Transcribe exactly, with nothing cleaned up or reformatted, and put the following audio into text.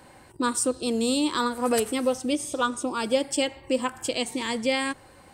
masuk ini, alangkah baiknya Bos Bis langsung aja chat pihak C S-nya aja.